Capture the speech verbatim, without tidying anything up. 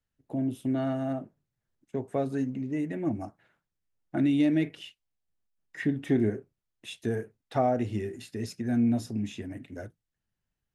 konusuna çok fazla ilgili değilim ama hani yemek kültürü, işte tarihi, işte eskiden nasılmış yemekler,